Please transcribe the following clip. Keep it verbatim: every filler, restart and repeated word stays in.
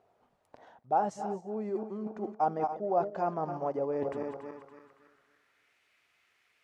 basi huyu mtu amekuwa kama mmoja wetu.